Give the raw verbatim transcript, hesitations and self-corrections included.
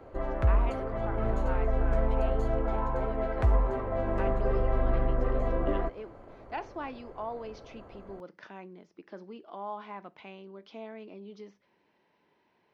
That's why you always treat people with kindness, because we all have a pain we're carrying, and you just